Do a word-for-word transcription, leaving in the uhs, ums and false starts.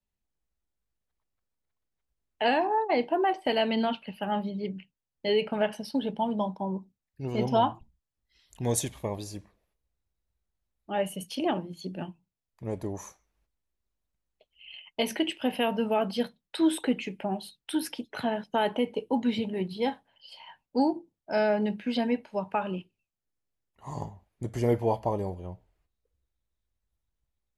Ah, elle est pas mal celle-là, mais non, je préfère invisible. Il y a des conversations que j'ai pas envie d'entendre. Et Vraiment. toi? Moi aussi, je préfère Invisible. Ouais, c'est stylé invisible, hein. Ouais, de ouf. Est-ce que tu préfères devoir dire tout ce que tu penses, tout ce qui te traverse par la tête, t'es obligé de le dire, ou euh, ne plus jamais pouvoir parler? Oh, ne plus jamais pouvoir parler en vrai, hein.